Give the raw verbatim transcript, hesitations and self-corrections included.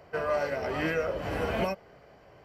Here I am.